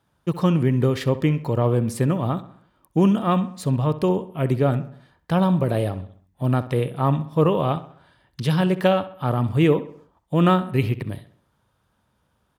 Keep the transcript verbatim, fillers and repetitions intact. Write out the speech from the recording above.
ᱡᱚᱠᱷᱚᱱ ᱩᱭᱱᱰᱳ ᱥᱚᱯᱤᱝ ᱠᱚᱨᱟᱣᱮᱢ ᱥᱮᱱᱚᱜᱼᱟ, ᱩᱱ ᱟᱢ ᱥᱚᱢᱵᱷᱚᱵᱚᱛᱚ ᱟᱹᱰᱤᱜᱟᱱ ᱛᱟᱲᱟᱢ ᱵᱟᱲᱟᱭᱟᱢ, ᱚᱱᱟᱛᱮ ᱟᱢ ᱦᱚᱨᱚᱜᱼᱟ ᱡᱟᱦᱟᱸᱞᱮᱠᱟ ᱟᱨᱟᱢ ᱦᱳᱭᱳᱜ ᱚᱱᱟ ᱨᱤᱦᱤᱴ ᱢᱮ ᱾